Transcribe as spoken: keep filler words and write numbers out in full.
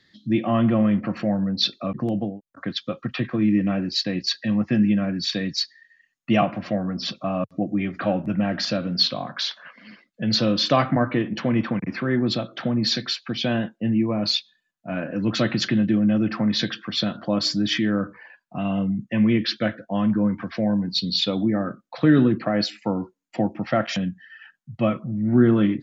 the ongoing performance of global markets, but particularly the United States, and within the United States, the outperformance of what we have called the Mag seven stocks. And so stock market in twenty twenty-three was up twenty-six percent in the U S. Uh, it looks like it's going to do another twenty-six percent plus this year. Um, and we expect ongoing performance. And so we are clearly priced for, for perfection, but really